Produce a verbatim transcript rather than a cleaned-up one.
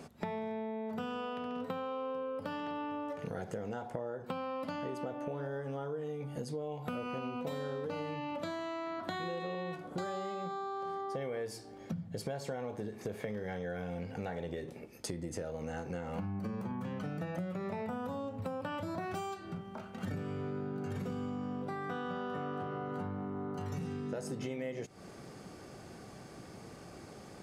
Right there on that part. I use my pointer in my ring as well. Open, pointer, ring, middle, ring. So anyways, just mess around with the, the fingering on your own. I'm not gonna get too detailed on that now. That's the G major.